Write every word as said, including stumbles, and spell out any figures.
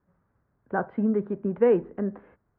laat zien dat je het niet weet. En